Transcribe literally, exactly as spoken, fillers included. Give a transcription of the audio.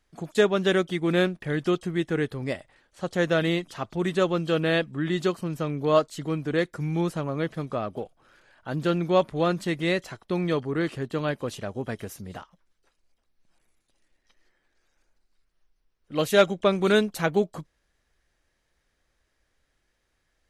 국제원자력기구는 별도 트위터를 통해 사찰단이 자포리자 원전의 물리적 손상과 직원들의 근무 상황을 평가하고 안전과 보안 체계의 작동 여부를 결정할 것이라고 밝혔습니다. 러시아 국방부는 자국